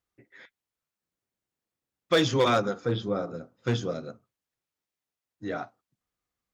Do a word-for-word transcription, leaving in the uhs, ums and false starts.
Feijoada, feijoada, feijoada. Já.